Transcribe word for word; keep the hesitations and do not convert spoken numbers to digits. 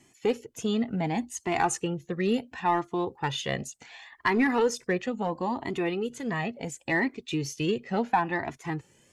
fifteen minutes by asking three powerful questions. I'm your host, Rachel Vogel, and joining me tonight is Eric Giusti, co-founder of tenth